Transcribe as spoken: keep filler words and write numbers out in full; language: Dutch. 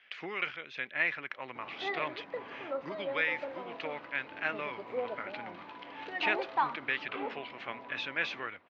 Het vorige zijn eigenlijk allemaal gestrand. Google Wave, Google Talk en Allo, om het maar te noemen. Chat moet een beetje de opvolger van sms worden.